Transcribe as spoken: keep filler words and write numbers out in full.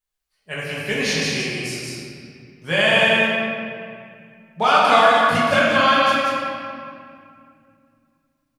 And if he finishes the eight aces, then wild card, keep that in mind.